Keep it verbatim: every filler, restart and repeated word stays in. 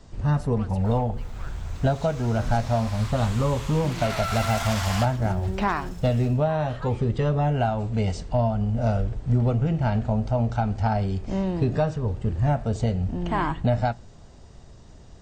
ภาพรวมของโลกแล้วก็ดูราคาทองของตลาดโลกร่วมไปกับราคาทองของบ้านเราอย่าลืมว่า Gold Future บ้านเรา based on เอ่ออยู่บนพื้นฐานของทองคำไทยคือ เก้าสิบหกจุดห้าเปอร์เซ็นต์ นะครับ